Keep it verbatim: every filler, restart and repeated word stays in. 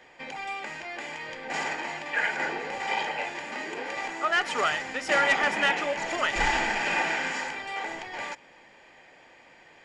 Oh, that's right. This area has an actual point.